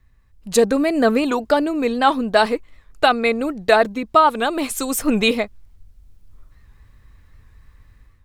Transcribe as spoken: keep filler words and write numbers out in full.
ਜਦੋਂ ਮੈਂ ਨਵੇਂ ਲੋਕਾਂ ਨੂੰ ਮਿਲਣਾ ਹੁੰਦਾ ਹੈ ਤਾਂ ਮੈਨੂੰ ਡਰ ਦੀ ਭਾਵਨਾ ਮਹਿਸੂਸ ਹੁੰਦੀ ਹੈ।